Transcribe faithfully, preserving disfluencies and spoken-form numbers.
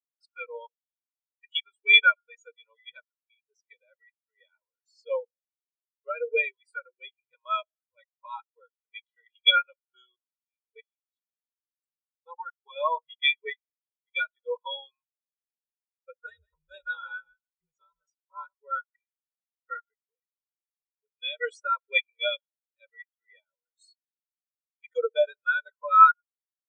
hospital to keep his weight up. They said, you know, you have to feed this kid every three hours. So right away we started waking him up like clockwork to make sure he got enough food. Which that worked well. He gained weight. He got to go home. But then from then on, he was on this clockwork perfectly. Would never stop waking up every three hours. He'd go to bed at nine o'clock.